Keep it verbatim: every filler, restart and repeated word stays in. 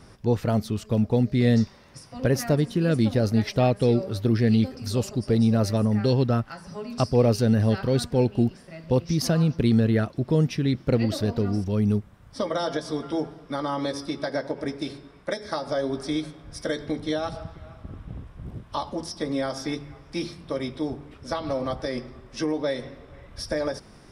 Vo francúzskom Compiègne predstavitelia víťazných štátov združených v zoskupení nazvanom Dohoda a porazeného trojspolku podpísaním prímeria ukončili prvú svetovú vojnu. Som rád, že sú tu na námestí, tak ako pri tých predchádzajúcich stretnutiach a uctenia si tých, ktorí tu za mnou na tej žulovej stele